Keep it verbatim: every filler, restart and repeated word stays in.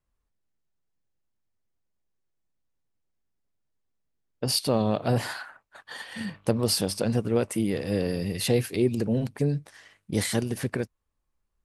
يا اسطى طب بص يا اسطى، انت دلوقتي آه، شايف ايه اللي ممكن يخلي فكرة